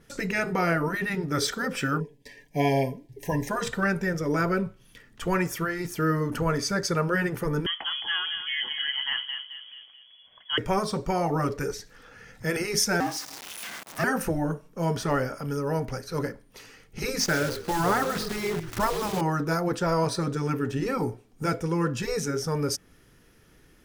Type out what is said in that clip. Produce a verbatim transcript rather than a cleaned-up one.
Let's begin by reading the scripture uh, from First Corinthians eleven, twenty-three through twenty-six, and I'm reading from the New. The Apostle Paul wrote this, and he says, therefore, oh, I'm sorry, I'm in the wrong place. Okay. He says, for I received from the Lord that which I also delivered to you, that the Lord Jesus on the